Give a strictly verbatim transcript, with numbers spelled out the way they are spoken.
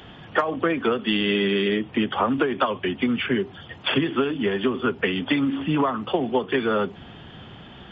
高规格的的团队到北京去，其实也就是北京希望透过这个